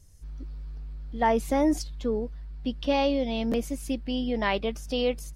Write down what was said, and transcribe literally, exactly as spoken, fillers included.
Licensed to Picayune, Mississippi, United States.